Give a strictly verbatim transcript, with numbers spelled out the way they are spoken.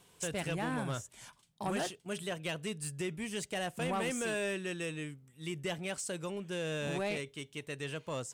C'est un très beau moment. Moi, a... je, moi, je l'ai regardé du début jusqu'à la fin, moi même euh, le, le, le, les dernières secondes euh, ouais. qui, qui étaient déjà passées.